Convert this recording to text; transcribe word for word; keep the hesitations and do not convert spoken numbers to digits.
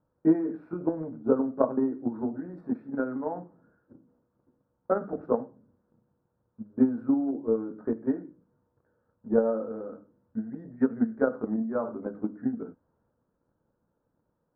Et ce dont nous allons parler aujourd'hui, c'est finalement un pour cent des eaux euh, traitées. Il y a euh, huit virgule quatre milliards de mètres cubes